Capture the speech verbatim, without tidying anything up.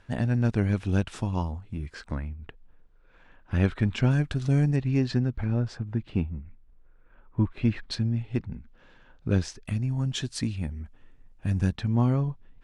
and another have let fall," he exclaimed. "I have contrived to learn that he is in the palace of the king, who keeps him hidden, lest anyone should see him, and that tomorrow